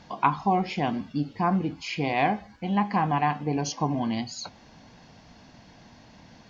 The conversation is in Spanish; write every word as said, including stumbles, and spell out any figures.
a Horsham y Cambridgeshire en la Cámara de los Comunes.